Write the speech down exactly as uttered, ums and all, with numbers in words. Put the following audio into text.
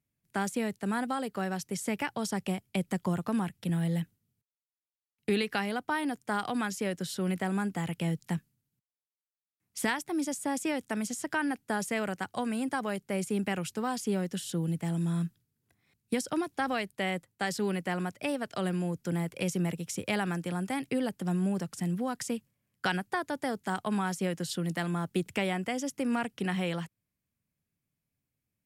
sijoittamaan valikoivasti sekä osake- että korkomarkkinoille. Yli-Kahila painottaa oman sijoitussuunnitelman tärkeyttä. Säästämisessä ja sijoittamisessa kannattaa seurata omiin tavoitteisiin perustuvaa sijoitussuunnitelmaa. Jos omat tavoitteet tai suunnitelmat eivät ole muuttuneet esimerkiksi elämäntilanteen yllättävän muutoksen vuoksi, kannattaa toteuttaa omaa sijoitussuunnitelmaa pitkäjänteisesti markkinaheilahteluun.